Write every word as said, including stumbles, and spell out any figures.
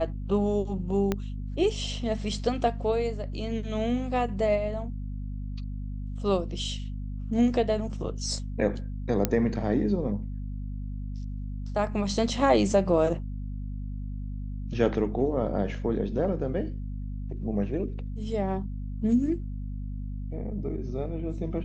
adubo. Ixi, já fiz tanta coisa e nunca deram flores. Nunca deram flores. Ela, ela tem muita raiz ou não? Tá com bastante raiz agora. Já trocou a- as folhas dela também? Algumas vezes? Já. Uhum. É, dois anos já tem